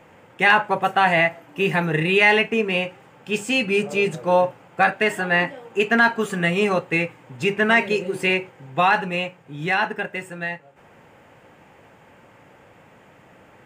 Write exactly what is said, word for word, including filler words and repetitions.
क्या आपको पता है कि हम रियलिटी में किसी भी चीज़ को करते समय इतना खुश नहीं होते जितना कि उसे बाद में याद करते समय